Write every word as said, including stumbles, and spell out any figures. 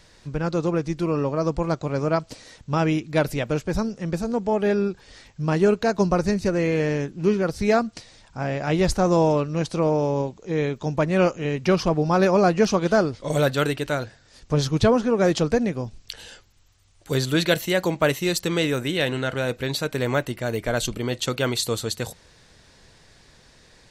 Campeonato doble título logrado por la corredora Mavi García. Pero empezando por el Mallorca, comparecencia de Luis García. Eh, ahí ha estado nuestro eh, compañero eh, Joshua Bumale. Hola Joshua, ¿qué tal? Hola Jordi, ¿qué tal? Pues escuchamos qué es lo que ha dicho el técnico. Pues Luis García ha comparecido este mediodía en una rueda de prensa telemática de cara a su primer choque amistoso este jueves.